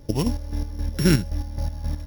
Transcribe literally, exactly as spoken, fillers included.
Probe.